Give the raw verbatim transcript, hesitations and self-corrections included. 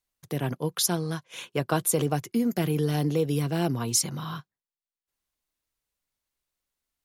teran oksalla ja katselivat ympärillään leviävää maisemaa.